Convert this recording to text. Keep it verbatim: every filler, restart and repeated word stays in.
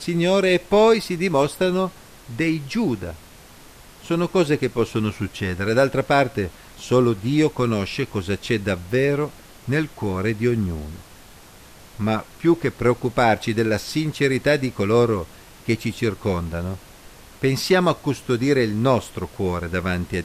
Signore, e poi si dimostrano dei Giuda. Sono cose che possono succedere. D'altra parte, solo Dio conosce cosa c'è davvero nel cuore di ognuno. Ma più che preoccuparci della sincerità di coloro che ci circondano, pensiamo a custodire il nostro cuore davanti a